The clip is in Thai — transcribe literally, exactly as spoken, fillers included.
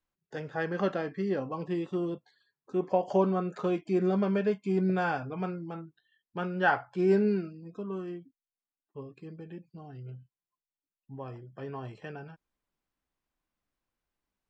แตงไทยไม่เข้าใจพี่เหรอบางทีคือคือพอคนมันเคยกินแล้วมันไม่ได้กินน่ะแล้วมันมันมันอยากกินมันก็เลยเผลอกินไปนิดหน่อยบ่อยไปหน่อยแค่นั้นนะ